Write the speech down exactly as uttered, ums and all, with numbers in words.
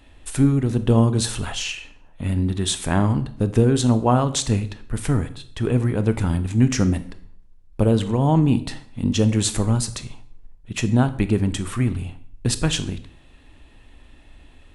Food of the dog is flesh, and it is found that those in a wild state prefer it to every other kind of nutriment. But as raw meat engenders ferocity, it should not be given too freely, especially